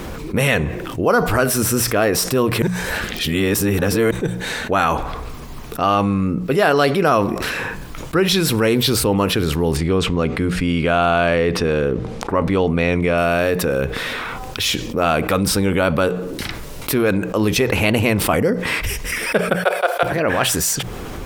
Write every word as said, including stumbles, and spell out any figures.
Man, what a presence this guy is still. Wow. Um, but yeah, like, you know, Bridges ranges so much of his roles. He goes from like goofy guy to grumpy old man guy to uh, gunslinger guy, but to an, a legit hand-to-hand fighter. I gotta watch this.